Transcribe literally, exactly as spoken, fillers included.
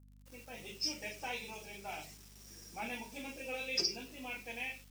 ಹೆಚ್ಚು ಡೆತ್ ಆಗಿರೋದ್ರಿಂದ ಮಾನ್ಯ ಮುಖ್ಯಮಂತ್ರಿಗಳಲ್ಲಿ ವಿನಂತಿ ಮಾಡ್ತೇನೆ,